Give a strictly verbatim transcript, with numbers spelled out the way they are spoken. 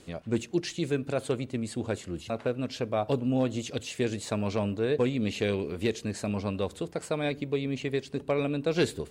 Być uczciwym, pracowitym i słuchać ludzi. Na pewno trzeba odmłodzić, odświeżyć samorządy. Boimy się wiecznych samorządowców, tak samo jak i boimy się wiecznych parlamentarzystów.